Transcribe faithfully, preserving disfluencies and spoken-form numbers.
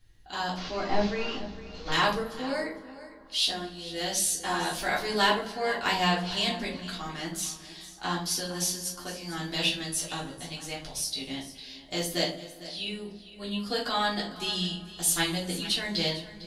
Uh, for every lab report, showing you this, uh, for every lab report I have handwritten comments. Um, so this is clicking on measurements of an example student, is that you, when you click on the assignment that you turned in,